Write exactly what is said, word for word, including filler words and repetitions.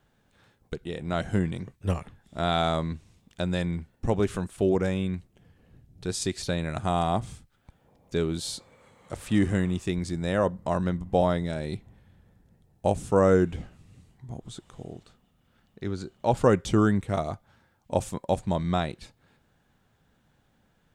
But yeah, no hooning. No. Um, and then probably from fourteen to sixteen and a half, there was a few hoony things in there. I, I remember buying a off-road, what was it called? It was an off-road touring car off off my mate.